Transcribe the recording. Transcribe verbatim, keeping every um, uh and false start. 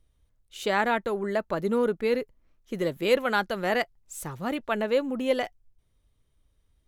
Share auto உள்ள பதினோரு பேரு, இதுல வேர்வ நாத்தம் வேற, சவாரி பண்ணவே முடியல.